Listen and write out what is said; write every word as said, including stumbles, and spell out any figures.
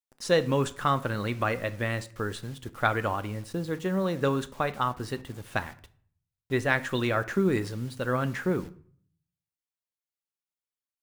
said most confidently by advanced persons to crowded audiences, are generally those quite opposite to the fact. It is actually our truisms that are untrue.